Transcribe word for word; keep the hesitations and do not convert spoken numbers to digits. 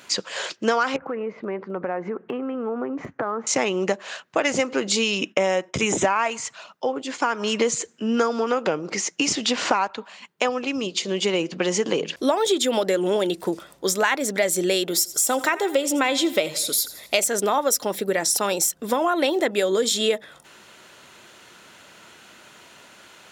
Não há reconhecimento no Brasil em nenhuma instância ainda, por exemplo, de é, trisais ou de famílias não monogâmicas. Isso, de fato, é um limite no direito brasileiro. Longe de um modelo único, os lares brasileiros são cada vez mais diversos. Essas novas configurações vão além da biologia,